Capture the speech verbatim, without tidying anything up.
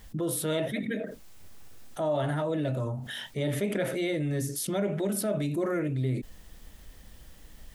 بص، هي الفكره. اه انا هقول لك اهو. هي الفكره في ايه؟ ان استثمار البورصه بيجر رجليه.